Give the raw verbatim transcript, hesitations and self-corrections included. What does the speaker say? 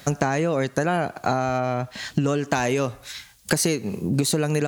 tayo or tala uh, lol tayo. Kasi gusto lang nila